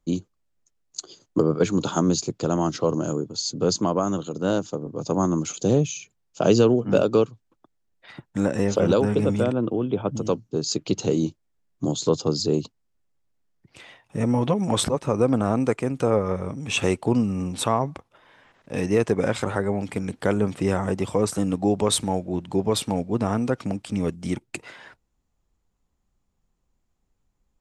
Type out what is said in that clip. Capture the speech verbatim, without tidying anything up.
إيه، ما ببقاش متحمس للكلام عن شرم قوي، بس بسمع بقى عن الغردقة، فببقى طبعا أنا ما شفتهاش، فعايز أروح مم. بقى أجرب. لا، هي فلو الغردقة كده جميلة. فعلا قول لي حتى، مم. طب سكتها إيه، مواصلاتها إزاي؟ هي موضوع مواصلاتها ده من عندك انت مش هيكون صعب. آه، دي هتبقى اخر حاجة ممكن نتكلم فيها عادي خالص، لان جو باص موجود، جو باص موجود عندك ممكن يوديك